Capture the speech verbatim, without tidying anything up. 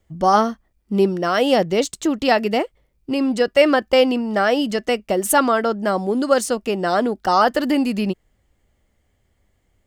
ಅಬ್ಬಾ! ನಿಮ್ ನಾಯಿ ಅದೆಷ್ಟ್ ಚೂಟಿಯಾಗಿದೆ! ನಿಮ್ ಜೊತೆ ಮತ್ತೆ ನಿಮ್ ನಾಯಿ ಜೊತೆ ಕೆಲ್ಸ ಮಾಡೋದ್ನ ಮುಂದುವರ್ಸೋಕೆ ನಾನು ಕಾತರದಿಂದಿದೀನಿ.